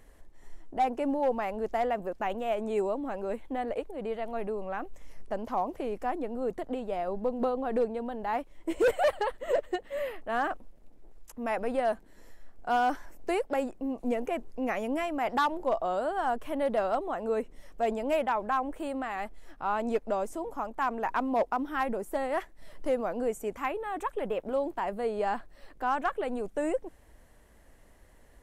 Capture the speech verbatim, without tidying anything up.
Đang cái mùa mà người ta làm việc tại nhà nhiều á mọi người, nên là ít người đi ra ngoài đường lắm. Thỉnh thoảng thì có những người thích đi dạo bâng bơ ngoài đường như mình đây. Đó. Mà bây giờ uh, tuyết bây những cái ngày những ngày mà đông của ở Canada á mọi người, và những ngày đầu đông khi mà uh, nhiệt độ xuống khoảng tầm là âm một, âm hai độ C á, thì mọi người sẽ thấy nó rất là đẹp luôn, tại vì uh, có rất là nhiều tuyết.